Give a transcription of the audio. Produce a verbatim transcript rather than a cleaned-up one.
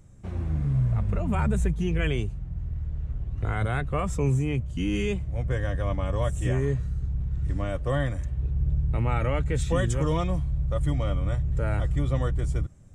Tá aprovada essa aqui, hein, Carlinhos? Caraca, ó, somzinho aqui. Vamos pegar aquela Maroc que Maia torna. A Maroc é Sport Chrono, tá filmando, né? Tá. Aqui os amortecedores.